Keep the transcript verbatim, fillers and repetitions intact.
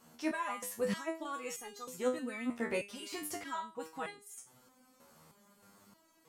Curatics, with high-quality essentials you'll be wearing for vacations to come with Quince.